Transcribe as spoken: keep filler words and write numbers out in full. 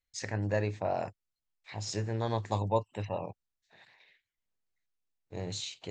سكندري، فحسيت ان انا اتلخبطت ف ماشي